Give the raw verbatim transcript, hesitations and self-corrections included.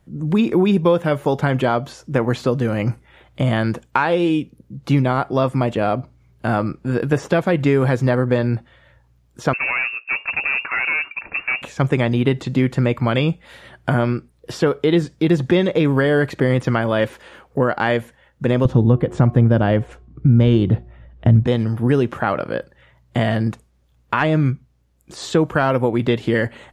we we both have full-time jobs that we're still doing, and I do not love my job. Um, the, the stuff I do has never been something something I needed to do to make money. Um, so it is it has been a rare experience in my life where I've been able to look at something that I've made and been really proud of it. And I am so proud of what we did here.